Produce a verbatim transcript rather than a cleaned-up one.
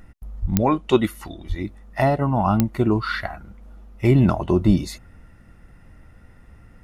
Molto diffusi erano anche lo Shen e il nodo di Easy.